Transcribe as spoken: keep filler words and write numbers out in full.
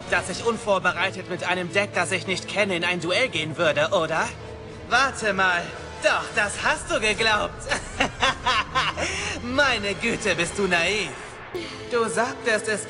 dass ich unvorbereitet mit einem Deck, das ich nicht kenne, in ein Duell gehen würde, oder? Warte mal. Doch, das hast du geglaubt. Meine Güte, bist du naiv. Du sagtest, es